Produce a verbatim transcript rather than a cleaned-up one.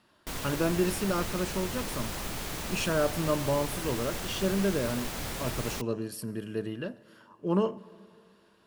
Hani ben birisiyle arkadaş olacaksam iş hayatından bağımsız olarak iş yerinde de yani arkadaş olabilirsin birileriyle. Onu